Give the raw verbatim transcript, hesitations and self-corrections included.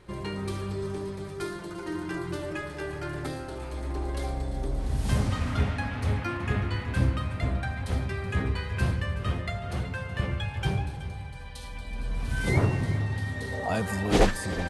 I've lived through